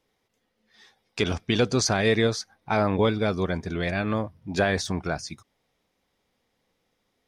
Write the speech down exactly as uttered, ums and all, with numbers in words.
Que los pilotos aéreos hagan huelga durante el verano ya es un clásico.